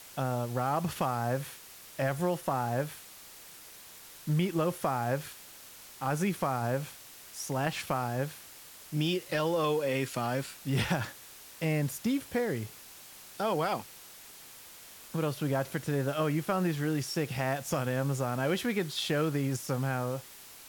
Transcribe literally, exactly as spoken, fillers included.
uh, Rob five, Avril five, Meatloaf five, Ozzy five, Slash five, Meat L O A five, yeah, and Steve Perry. Oh wow. What else we got for today? Oh, you found these really sick hats on Amazon. I wish we could show these somehow.